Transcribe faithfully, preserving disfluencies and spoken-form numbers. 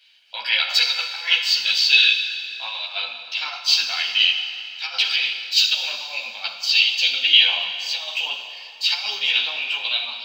OK 啊，这个的 I 指的是呃它是哪一列，它就可以自动的帮我们把这这个列啊是要做插入列的动作呢。